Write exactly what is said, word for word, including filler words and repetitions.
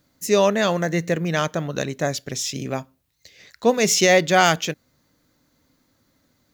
a una determinata modalità espressiva. Come si è già accennato